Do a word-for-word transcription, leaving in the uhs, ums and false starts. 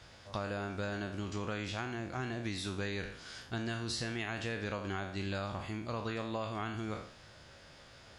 قال أنبأنا ابن جريج عن, عن أبي الزبير أنه سمع جابر بن عبد الله رضي الله عنه